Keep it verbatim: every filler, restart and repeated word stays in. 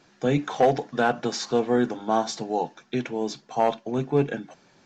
They called that discovery the masterwork. It was part liquid and